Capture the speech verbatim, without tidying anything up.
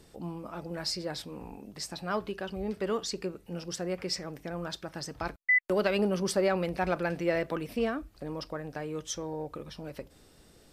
um, algunas sillas um, de estas náuticas, muy bien, pero sí que nos gustaría que se hicieran unas plazas de parque. Luego también nos gustaría aumentar la plantilla de policía, tenemos cuarenta y ocho, creo que son efectivos.